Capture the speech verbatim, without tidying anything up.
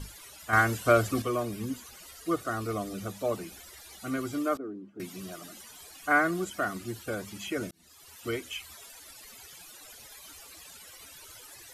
and personal belongings were found along with her body. And there was another intriguing element. Anne was found with thirty shillings, which,